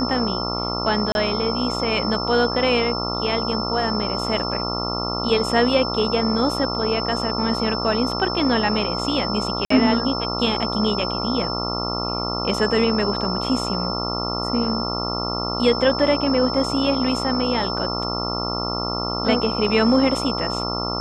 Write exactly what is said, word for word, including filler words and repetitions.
a mí cuando él le dice: no puedo creer que alguien pueda merecerte. Y él sabía que ella no se podía casar con el señor Collins porque no la merecía, ni siquiera uh-huh. era alguien a quien, a quien ella quería. Eso también me gustó muchísimo. Sí. Y otra autora que me gusta así es Louisa May Alcott, la que escribió Mujercitas.